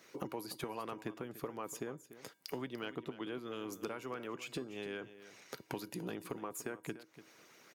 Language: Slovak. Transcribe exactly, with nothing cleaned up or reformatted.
a pozisťovala nám tieto informácie. Uvidíme, ako to bude. Zdražovanie určite nie je pozitívna informácia, keď